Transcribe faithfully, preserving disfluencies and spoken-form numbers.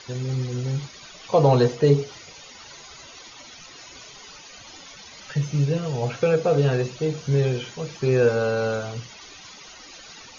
Je crois dans les States. Précisément, je connais pas bien les States, mais je crois que c'est... Euh...